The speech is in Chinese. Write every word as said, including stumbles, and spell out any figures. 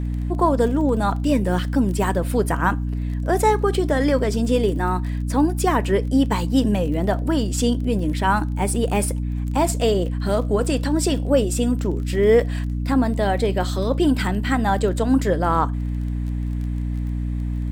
复购的路呢变得更加的复杂。而在过去的六个星期里呢，从价值一百亿美元的卫星运营商 S E S、S A 和国际通信卫星组织，他们的这个合并谈判呢就终止了。